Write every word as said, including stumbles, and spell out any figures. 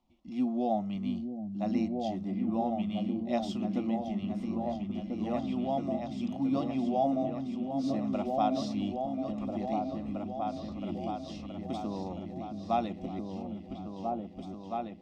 gli uomini, la legge degli uomini è assolutamente ininfluibile e ogni uomo, in cui ogni uomo sembra farsi le proprie regole, questo vale per questo vale